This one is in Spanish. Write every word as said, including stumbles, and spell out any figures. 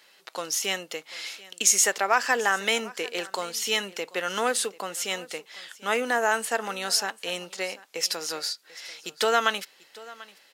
consciente. Y si se trabaja la mente, el consciente, pero no el subconsciente, no hay una danza armoniosa entre estos dos. Y toda manifestación